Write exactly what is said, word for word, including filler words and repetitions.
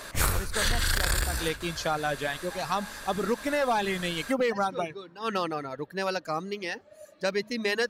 और इसको next level तक लेके इंशाल्लाह जाएं, क्योंकि हम अब रुकने वाले नहीं है। क्यों भाई इमरान भाई? नो नो नो नो रुकने वाला काम नहीं है। जब इतनी मेहनत